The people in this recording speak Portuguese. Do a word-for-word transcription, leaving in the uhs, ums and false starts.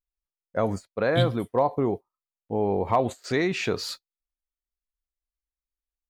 Elvis Presley, Sim. o próprio o Raul Seixas.